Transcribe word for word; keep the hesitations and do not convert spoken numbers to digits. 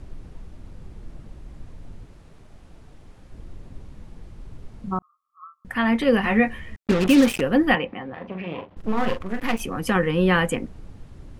看来这个还是有一定的学问在里面的，就是猫也不是太喜欢像人一样的检查。